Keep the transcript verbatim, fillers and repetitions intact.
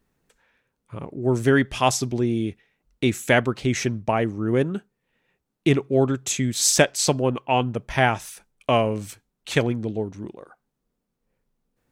uh, or very possibly a fabrication by Ruin in order to set someone on the path of killing the Lord Ruler.